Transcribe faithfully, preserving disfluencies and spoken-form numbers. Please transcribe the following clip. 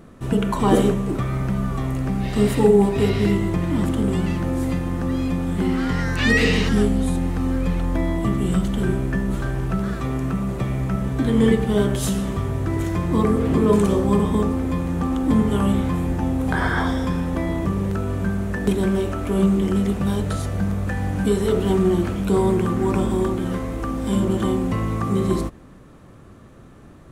Bit quiet before work every afternoon. Look at the views every afternoon. The lily pads or along the waterhole and very. I like drawing the lily pads because every time I go on the waterhole, I all the time. This is